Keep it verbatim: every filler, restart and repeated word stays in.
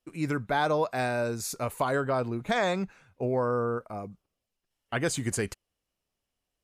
either battle as a fire god Liu Kang or uh, I guess you could say